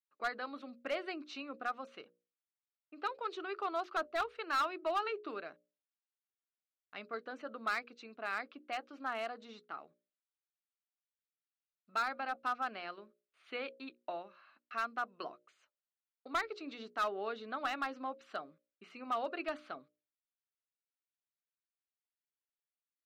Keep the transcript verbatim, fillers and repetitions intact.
guardamos um presentinho para você. Então continue conosco até o final e boa leitura! A importância do marketing para arquitetos na era digital. Bárbara Pavanello, C E O, Randablocks. O marketing digital hoje não é mais uma opção, e sim uma obrigação.